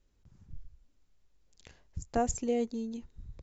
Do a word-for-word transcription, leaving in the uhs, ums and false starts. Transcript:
стас леонини